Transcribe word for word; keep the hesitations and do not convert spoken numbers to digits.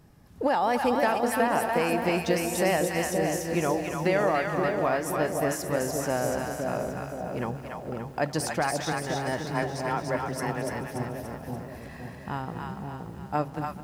Well, I think that was that. They they just said this is, you know, their argument was that this was, uh, uh, you know, you know, a distraction, that I was not representative um, of the